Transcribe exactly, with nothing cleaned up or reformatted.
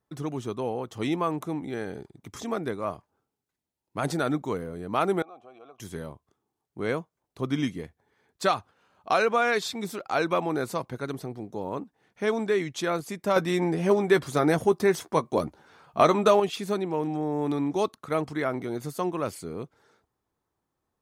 들어보셔도 저희만큼 예, 푸짐한 데가 많지는 않을 거예요. 예, 많으면 저희 연락 주세요. 왜요? 더 늘리게. 자, 알바의 신기술 알바몬에서 백화점 상품권, 해운대에 위치한 시타딘 해운대 부산의 호텔 숙박권, 아름다운 시선이 머무는 곳 그랑프리 안경에서 선글라스,